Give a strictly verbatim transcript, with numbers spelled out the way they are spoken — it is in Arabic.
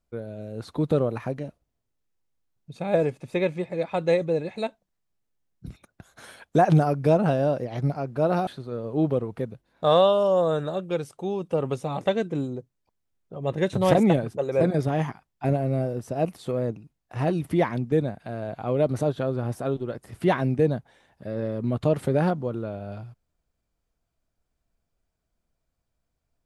آه، سكوتر ولا حاجة؟ مش عارف، تفتكر في حاجة- حد هيقبل الرحلة؟ لا نأجرها، يا يعني نأجرها مش اوبر وكده. اه نأجر سكوتر، بس اعتقد ال... ما اعتقدش ان طب هو ثانية هيستحمل، خلي ثانية بالك. صحيح، انا انا سألت سؤال. هل في عندنا آه، او لا ما سألتش، قصدي هسأله دلوقتي، في عندنا آه، مطار في دهب ولا؟